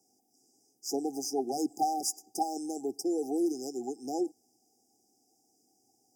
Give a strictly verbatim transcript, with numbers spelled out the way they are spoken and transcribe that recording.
Some of us are way past time number two of reading it. We wouldn't know.